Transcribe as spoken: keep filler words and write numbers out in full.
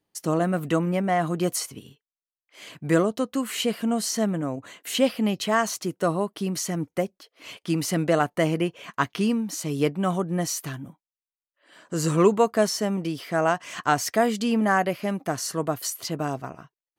stolem v domě mého dětství. Bylo to tu všechno se mnou, všechny části toho, kým jsem teď, kým jsem byla tehdy a kým se jednoho dne stanu. Zhluboka jsem dýchala a s každým nádechem ta slova vstřebávala.